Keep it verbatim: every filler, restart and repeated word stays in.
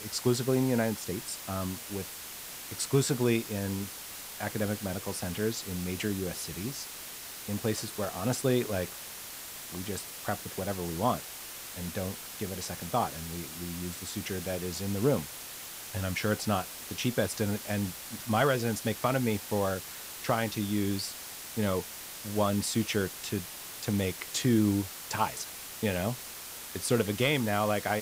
exclusively in the United States, um, with exclusively in academic medical centers in major U S cities, in places where honestly, like, we just prep with whatever we want and don't give it a second thought. And we, we use the suture that is in the room. And I'm sure it's not the cheapest. And, and my residents make fun of me for trying to use, you know, one suture to, to make two ties, you know? It's sort of a game now. Like I,